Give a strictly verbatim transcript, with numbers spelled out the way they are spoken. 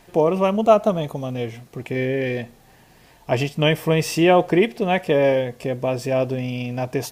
Poros vai mudar também com o manejo, porque a gente não influencia o cripto, né, que é, que é baseado em, na textura